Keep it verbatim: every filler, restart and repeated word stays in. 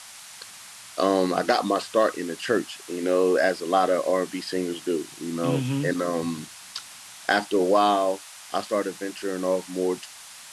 um, I got my start in the church, you know, as a lot of R and B singers do, you know. Mm-hmm. And um, after a while, I started venturing off more